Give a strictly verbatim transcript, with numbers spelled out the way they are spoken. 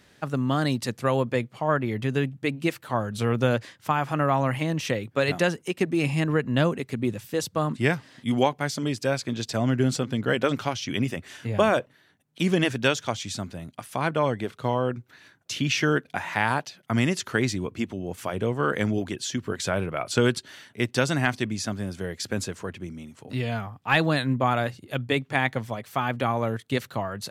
have the money to throw a big party or do the big gift cards or the five hundred dollars handshake, but no. it does. It could be a handwritten note. It could be the fist bump. Yeah. You walk by somebody's desk and just tell them you're doing something great. It doesn't cost you anything. Yeah. But even if it does cost you something, a five dollar gift card, T-shirt, a hat. I mean, it's crazy what people will fight over and will get super excited about. So it's it doesn't have to be something that's very expensive for it to be meaningful. Yeah. I went and bought a, a big pack of like five dollar gift cards.